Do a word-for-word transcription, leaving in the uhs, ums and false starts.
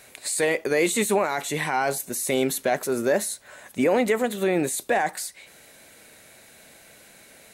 say, the H T C One actually has the same specs as this. The only difference between the specs